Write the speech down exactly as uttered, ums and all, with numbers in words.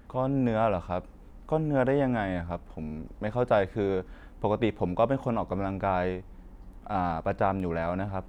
ก้อนเนื้อเหรอครับก้อนเนื้อได้ยังไงอะครับผมไม่เข้าใจคือปกติผมก็เป็นคนออกกำลังกายประจำอยู่แล้วนะครับ